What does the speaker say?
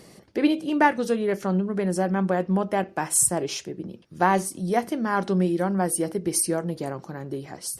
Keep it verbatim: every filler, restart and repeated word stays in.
ببینید این برگزاری رفراندوم رو به نظر من باید ما در بسترش ببینیم. وضعیت مردم ایران وضعیت بسیار نگران کننده ای هست.